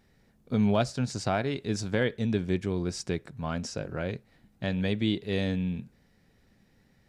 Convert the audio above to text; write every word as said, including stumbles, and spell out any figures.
in Western society, it's a very individualistic mindset, right? And maybe in